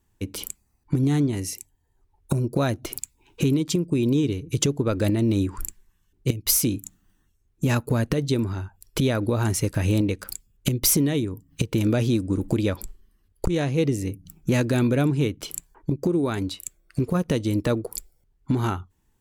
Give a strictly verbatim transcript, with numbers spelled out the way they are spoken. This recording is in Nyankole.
eti munyanyazi onkwate heine kinkwinire ekyokubagana naiwe. Empisi yakwata Jemuha tiyagwa hansi ekahendeka. Empisi nayo etemba haiguru kuryaho. Kuyaherize yagambira Muha eti mukuru wanje nkwata gye ntago. Muha